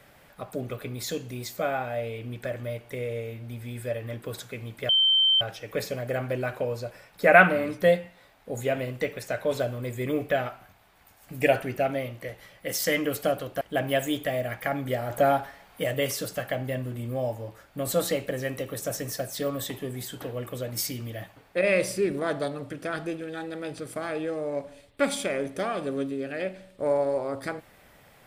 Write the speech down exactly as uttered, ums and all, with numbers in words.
appunto che mi soddisfa e mi permette di vivere nel posto che mi piace. Questa è una gran bella cosa. Chiaramente, ovviamente, questa cosa non è venuta gratuitamente, essendo stato t- la mia vita era cambiata e adesso sta cambiando di nuovo. Non so se hai presente questa sensazione o se tu hai vissuto qualcosa di simile. Eh sì, guarda, non più tardi di un anno e mezzo fa io, per scelta, devo dire, ho cambiato